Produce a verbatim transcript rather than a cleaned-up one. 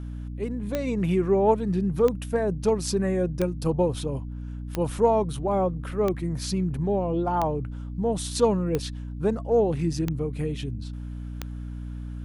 In vain he roared and invoked fair Dulcinea del Toboso, for Frog's wild croaking seemed more loud, more sonorous than all his invocations.